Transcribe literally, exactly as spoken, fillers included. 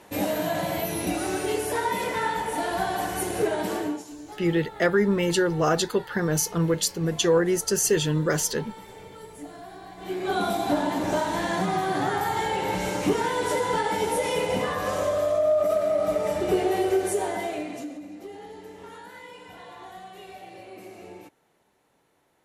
Refuted every major logical premise on which the majority's decision rested.